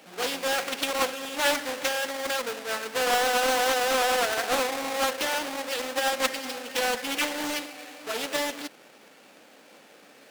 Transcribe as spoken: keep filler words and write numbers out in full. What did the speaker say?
وإذا حشر الناس كانوا لهم أعداء وكانوا بعبادتهم كافرين وإذا